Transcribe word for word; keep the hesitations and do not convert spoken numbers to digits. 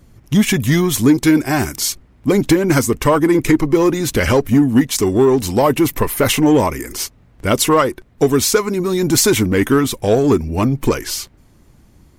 You should use LinkedIn Ads. LinkedIn has the targeting capabilities to help you reach the world's largest professional audience. That's right, over seventy million decision makers all in one place.